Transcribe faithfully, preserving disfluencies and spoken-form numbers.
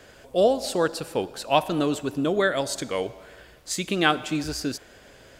All sorts of folks, often those with nowhere else to go, seeking out Jesus'